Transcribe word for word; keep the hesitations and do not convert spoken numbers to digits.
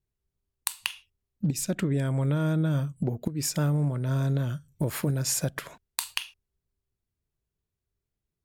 bisatu bya munaana bw'okubisaamu munaana ofuna ssatu.